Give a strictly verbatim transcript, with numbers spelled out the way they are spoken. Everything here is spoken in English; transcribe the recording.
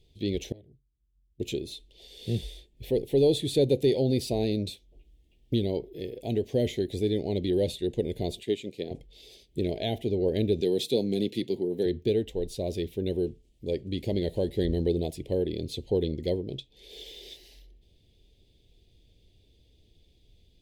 being a trainer, which is mm. for for those who said that they only signed, you know, under pressure because they didn't want to be arrested or put in a concentration camp. You know, after the war ended, there were still many people who were very bitter towards Saze for never like becoming a card-carrying member of the Nazi Party and supporting the government.